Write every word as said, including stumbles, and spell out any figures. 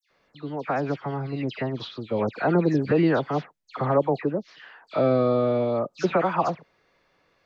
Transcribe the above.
دي نقطة عايز أفهمها منِّك يعني بخصوص دوّة. أنا بالنسبة لي أصناف كهربا وكده، آآ بصراحة أص